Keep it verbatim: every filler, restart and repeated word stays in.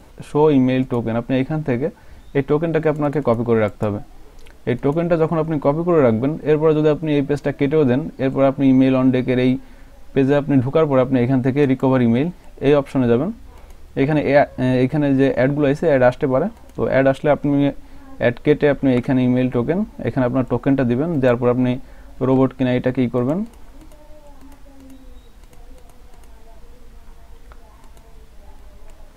Show email token, আপনি এখান থেকে এই টোকেনটাকে আপনাকে কপি করে রাখতে হবে। এই টোকেনটা যখন আপনি কপি করে রাখবেন, এরপরে যদি আপনি এই পেজটা কেটেও দেন, এরপর আপনি ইমেইল অন ডেকের এই পেজে আপনি ঢোকার পর আপনি এখান থেকে রিকভার ইমেইল এই অপশনে যাবেন। এখানে এখানে যে অ্যাডগুলো আছে অ্যাড আসতে পারে, তো অ্যাড আসলে আপনি অ্যাড কেটে আপনি এখানে ইমেইল টোকেন, এখানে আপনার টোকেনটা দিবেন, দেওয়ার পর আপনি রোবট কিনা এটা কি করবেন,